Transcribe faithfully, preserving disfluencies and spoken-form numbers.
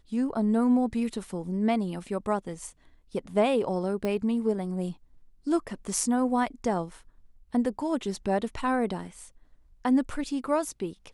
You are no more beautiful than many of your brothers, yet they all obeyed me willingly. Look at the snow-white dove, and the gorgeous bird of paradise, and the pretty grosbeak,